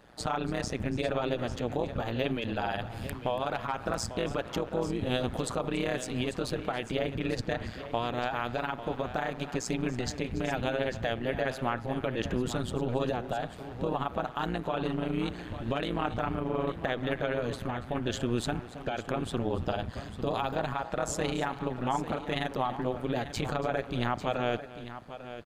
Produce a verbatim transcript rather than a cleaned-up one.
साल में second year वाले बच्चों को पहले मिल रहा है। और हाथरस के बच्चों को भी खुशखबरी है, ये तो सिर्फ आईटीआई की लिस्ट है। और अगर आपको पता है कि किसी भी डिस्ट्रिक्ट में अगर टैबलेट या स्मार्टफोन का डिस्ट्रीब्यूशन शुरू हो जाता है तो वहाँ पर अन्य कॉलेज में भी बड़ी मात्रा में वो टैबलेट और स्मार्टफोन डिस्ट्रीब्यूशन कार्यक्रम शुरू होता है। तो अगर हाथरस से ही आप लोग बिलोंग करते हैं तो आप लोगों के लिए अच्छी खबर है कि यहाँ पर यहाँ पर